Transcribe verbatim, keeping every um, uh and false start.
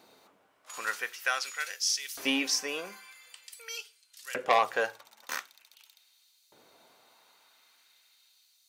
one hundred fifty thousand credits. See if Thieves theme. Me. Red Parker.